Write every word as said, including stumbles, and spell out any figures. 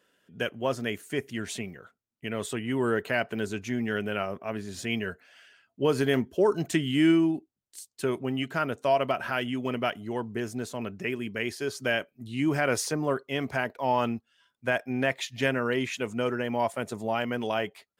that wasn't a fifth year senior, you know, so you were a captain as a junior and then uh, obviously a senior. Was it important to you to, when you kind of thought about how you went about your business on a daily basis, that you had a similar impact on that next generation of Notre Dame offensive linemen, like